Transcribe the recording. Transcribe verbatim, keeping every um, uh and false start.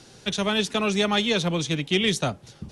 Εξαφανίστηκαν ως διαμαγείας από τη σχετική λίστα.